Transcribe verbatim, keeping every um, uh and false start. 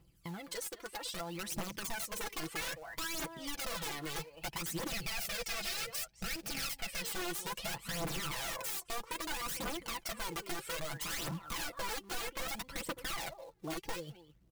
And I'm just the professional your small business was looking for. And you didn't hire me, because you didn't have intelligence. I'm the most professionals you can't find anywhere else. Including last week, actively looking for a job. I like the perfect role. Like me.